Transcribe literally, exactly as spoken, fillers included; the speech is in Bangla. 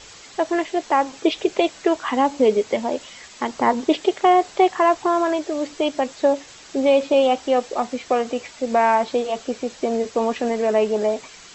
তখন আসলে তার দৃষ্টিতে একটু খারাপ হয়ে যেতে হয়। আর তার দৃষ্টিতে খারাপ হওয়া মানে তো বুঝতেই পারছো যে সেই একই অফিস পলিটিক্স বা সেই একই সিস্টেম, প্রমোশনের বেলায় গেলে